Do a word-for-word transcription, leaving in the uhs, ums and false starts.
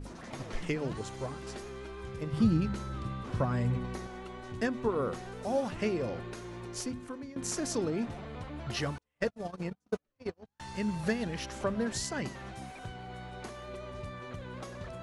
a pail was brought, and he, crying, "Emperor, all hail! Seek for me in Sicily," jumped headlong into the pail and vanished from their sight.